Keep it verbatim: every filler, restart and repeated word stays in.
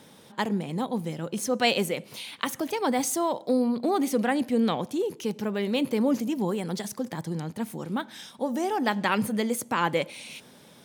armeno, ovvero il suo paese. Ascoltiamo adesso un, uno dei suoi brani più noti, che probabilmente molti di voi hanno già ascoltato in un'altra forma, ovvero La danza delle spade.